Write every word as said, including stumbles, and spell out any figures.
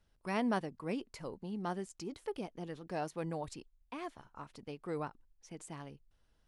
"Grandmother Great told me mothers did forget their little girls were naughty ever after they grew up," said Sally.